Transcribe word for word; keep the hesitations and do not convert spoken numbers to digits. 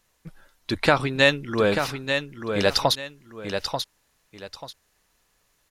de Karunen Loew et la trans et la trans et la trans